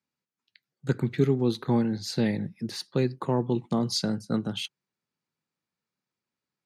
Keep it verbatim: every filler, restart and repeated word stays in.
The computer was going insane; it displayed garbled nonsense endlessly.